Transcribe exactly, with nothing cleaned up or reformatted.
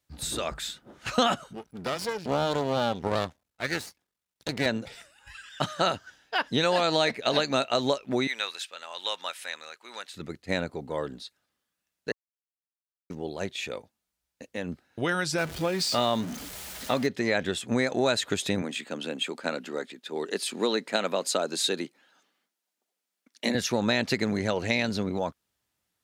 It sucks. Does it? Wall to wall, bro. I just, again, you know what I like? I like my, I love, well, you know this by now. I love my family. Like, we went to the Botanical Gardens. They have a light show. And where is that place? Um, I'll get the address. We, we'll ask Christine when she comes in. She'll kind of direct you toward it. It's really kind of outside the city. And it's romantic, and we held hands, and we walked.